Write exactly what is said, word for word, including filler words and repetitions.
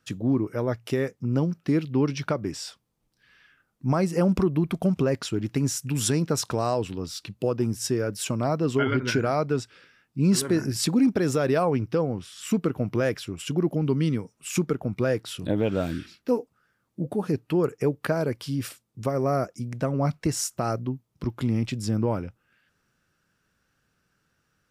seguro, ela quer não ter dor de cabeça. Mas é um produto complexo, ele tem duzentas cláusulas que podem ser adicionadas ou é retiradas. Em é seguro empresarial, então, super complexo. Seguro condomínio, super complexo. É verdade. Então, o corretor é o cara que vai lá e dá um atestado para o cliente dizendo, olha,